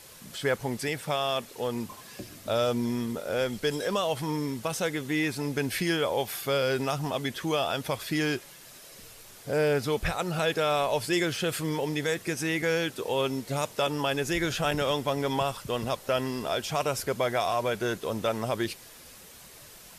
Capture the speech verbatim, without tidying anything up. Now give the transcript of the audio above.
Schwerpunkt Seefahrt und ähm, äh, bin immer auf dem Wasser gewesen, bin viel auf äh, nach dem Abitur einfach viel äh, so per Anhalter auf Segelschiffen um die Welt gesegelt und habe dann meine Segelscheine irgendwann gemacht und habe dann als Charterskipper gearbeitet und dann habe ich